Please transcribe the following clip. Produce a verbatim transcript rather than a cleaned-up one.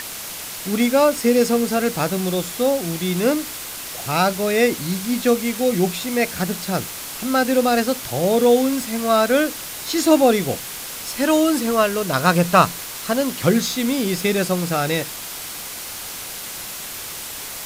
우리가 세례성사를 받음으로써 우리는 과거에 이기적이고 욕심에 가득 찬, 한마디로 말해서 더러운 생활을 씻어버리고 새로운 생활로 나가겠다 하는 결심이 이 세례성사 안에